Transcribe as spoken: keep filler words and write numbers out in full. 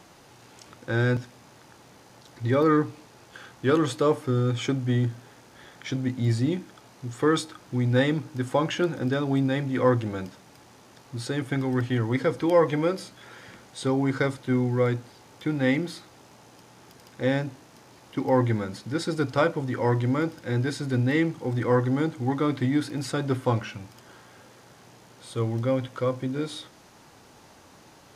and the other the other stuff uh, should be should be easy. First we name the function and then we name the argument. The same thing over here. We have two arguments, so we have to write two names and two arguments. This is the type of the argument and this is the name of the argument we're going to use inside the function. So we're going to copy this